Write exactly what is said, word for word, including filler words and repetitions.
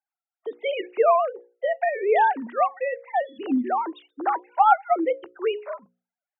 The Fuel Siberian rocket has been launched not far from the equator.